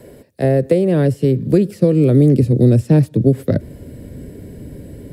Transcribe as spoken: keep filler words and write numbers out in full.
Teine asi võiks olla mingisugune säästupuhver.